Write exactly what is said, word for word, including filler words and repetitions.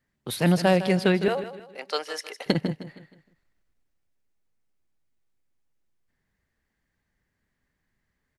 ¿Usted no sabe quién soy yo? Entonces, ¿qué?